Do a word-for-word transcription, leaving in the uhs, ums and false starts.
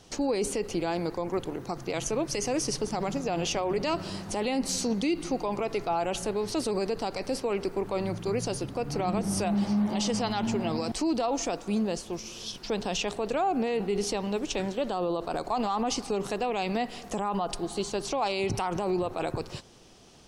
თუ ესეთი რაიმე კონკრეტული ფაქტი არსებობს, ეს არის სისხლის თამაშის დანაშაული და ძალიან ცუდი თუ კონკრეტიკა არ არსებობს და ზოგადად აკეთეს პოლიტიკური კონიუნქტურის, ასე ვთქვათ, რაღაც შესანარჩუნებლად. თუ დაუშვათ ვინმე სურს ჩვენთან შეხვედრა, მე დიდი სიამოვნებით შემიძლია დაველაპარაკო. ანუ ამაშიც ვერ ვხედავ რაიმე დრამატულს, ისეც რომ აი ერთ არ დავილაპარაკოთ.